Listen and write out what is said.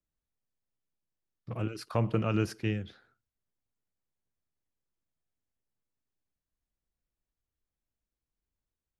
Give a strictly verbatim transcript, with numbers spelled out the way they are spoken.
Alles kommt und alles geht.